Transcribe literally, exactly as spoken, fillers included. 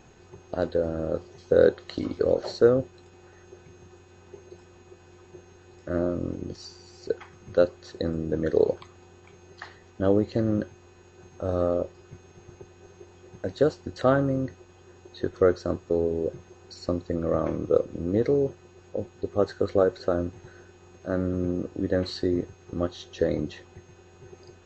add a third key also, and set that in the middle. Now we can uh, adjust the timing to, for example, something around the middle of the particle's lifetime, and we don't see much change.